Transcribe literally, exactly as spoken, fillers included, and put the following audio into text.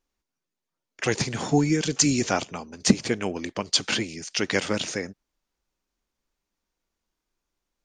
Roedd hi'n hwyr y dydd arnom yn teithio nôl i Bontypridd drwy Gaerfyrddin.